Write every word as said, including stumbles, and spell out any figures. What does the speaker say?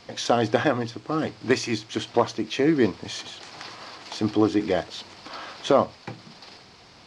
excise diameter pipe. This is just plastic tubing. This is simple as it gets. So